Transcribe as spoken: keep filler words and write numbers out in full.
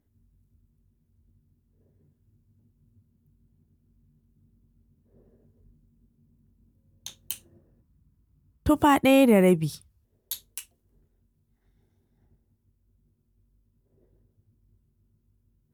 Tufa ɗaya da rabi.